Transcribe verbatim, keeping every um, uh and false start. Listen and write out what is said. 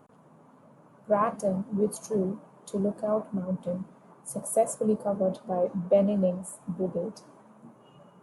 Grattan withdrew to Lookout Mountain, successfully covered by Bennigsen's brigade.